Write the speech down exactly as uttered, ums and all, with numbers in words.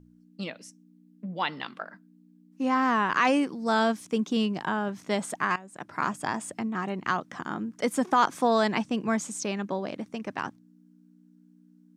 you know, one number. Yeah, I love thinking of this as a process and not an outcome. It's a thoughtful and I think more sustainable way to think about